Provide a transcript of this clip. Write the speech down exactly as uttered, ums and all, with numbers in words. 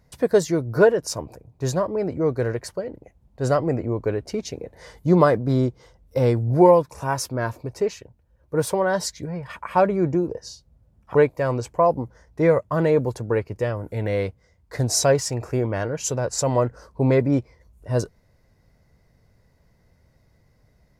Just because you're good at something does not mean that you're good at explaining it. Does not mean that you are good at teaching it. You might be a world-class mathematician, but if someone asks you, hey, how do you do this? Break down this problem, they are unable to break it down in a concise and clear manner so that someone who maybe has